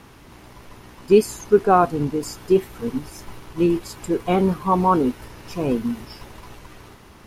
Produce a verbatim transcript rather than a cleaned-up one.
Disregarding this difference leads to enharmonic change.